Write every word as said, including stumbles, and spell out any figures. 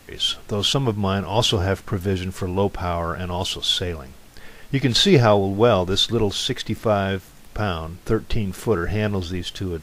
though some of mine also have provision for low power and also sailing. You can see how well this little sixty-five pound thirteen footer handles these two